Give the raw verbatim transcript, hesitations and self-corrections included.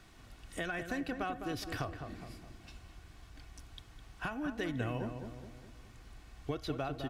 And I think about this cup. How would they know what's about to